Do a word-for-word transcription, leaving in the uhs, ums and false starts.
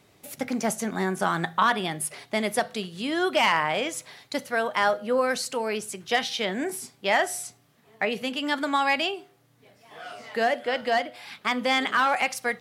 If the contestant lands on audience, then it's up to you guys to throw out your story suggestions. Yes? Are you thinking of them already? Yes. Good, good, good. And then our expert